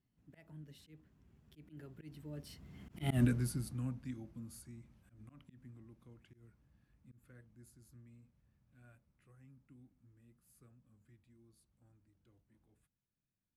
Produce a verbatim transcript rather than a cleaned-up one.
Back on the ship, keeping a bridge watch, and this is not the open sea. I'm not keeping a lookout here. In fact, this is me uh, trying to make some uh, videos on the topic of